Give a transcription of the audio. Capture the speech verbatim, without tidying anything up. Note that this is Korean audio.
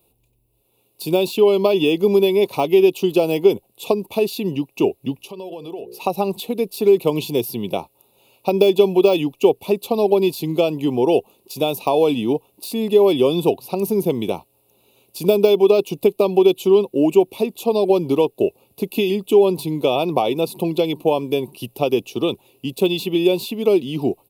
지난 시월 말 예금은행의 가계대출 잔액은 천팔십육조 육천억 원으로 사상 최대치를 경신했습니다. 한 달 전보다 육조 팔천억 원이 증가한 규모로 지난 사월 이후 칠 개월 연속 상승세입니다. 지난달보다 주택담보대출은 오조 팔천억 원 늘었고 특히 일조 원 증가한 마이너스 통장이 포함된 기타 대출은 이천이십일 년 십일월 이후